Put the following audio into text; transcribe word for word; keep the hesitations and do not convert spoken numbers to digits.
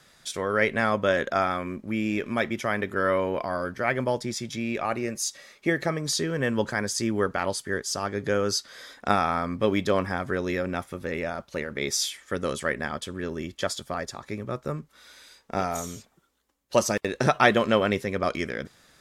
store right now, but um, we might be trying to grow our Dragon Ball T C G audience here coming soon, and we'll kind of see where Battle Spirit Saga goes. Um, but we don't have really enough of a uh, player base for those right now to really justify talking about them. Um, plus, I I don't know anything about either.